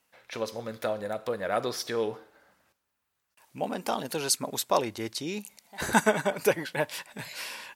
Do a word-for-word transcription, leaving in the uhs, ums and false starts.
Čo vás momentálne naplňa radosťou? Momentálne to, že sme uspali deti, takže